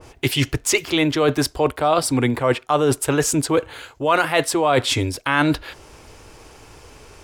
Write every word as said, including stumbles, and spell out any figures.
If you've particularly enjoyed this podcast and would encourage others to listen to it, why not head to iTunes and